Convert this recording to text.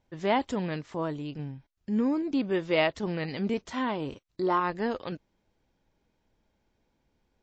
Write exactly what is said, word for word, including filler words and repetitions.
Bewertungen vorliegen. Nun die Bewertungen im Detail. Lage und